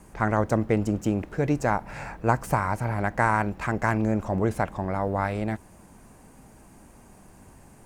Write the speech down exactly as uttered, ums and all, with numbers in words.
ทางเราจำเป็นจริงๆเพื่อที่จะรักษาสถานการณ์ทางการเงินของบริษัทของเราไว้นะ